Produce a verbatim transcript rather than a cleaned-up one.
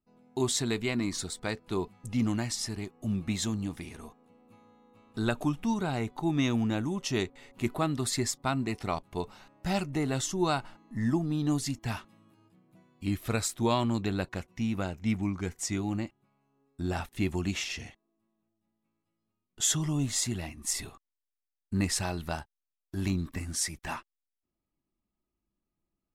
o se le viene il sospetto di non essere un bisogno vero. La cultura è come una luce che quando si espande troppo perde la sua luminosità. Il frastuono della cattiva divulgazione la affievolisce. Solo il silenzio ne salva l'intensità.